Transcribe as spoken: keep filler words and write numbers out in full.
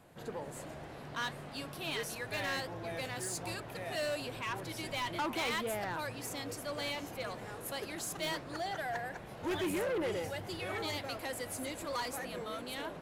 vegetables. Um, you can't. You're gonna you're gonna scoop the poo. You have to do that, and okay, that's yeah. the part you send to the landfill. But your spent litter with the urine in it. With the urine in it because it's neutralized the ammonia.